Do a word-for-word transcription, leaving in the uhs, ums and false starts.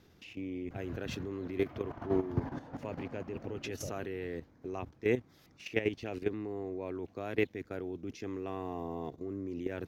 și a intrat și domnul director cu fabrica de procesare lapte și aici avem o alocare pe care o ducem la un miliard